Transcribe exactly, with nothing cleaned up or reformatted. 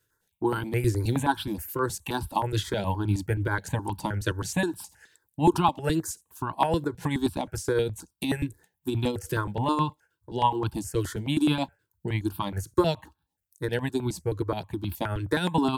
were amazing. He was actually the first guest on the show, and he's been back several times ever since. We'll drop links for all of the previous episodes in the notes down below, along with his social media, where you could find his book, and everything we spoke about could be found down below